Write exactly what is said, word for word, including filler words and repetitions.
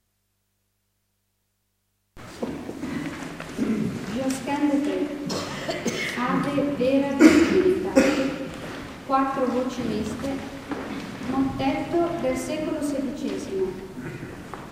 Gioschende tre. Ave vera virgilitas. Quattro voci miste. Mottetto del secolo sedicesimo.